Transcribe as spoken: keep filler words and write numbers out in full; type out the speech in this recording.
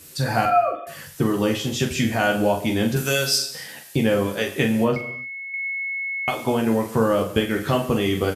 to have the relationships you had walking into this, you know, and was not going to work for a bigger company, but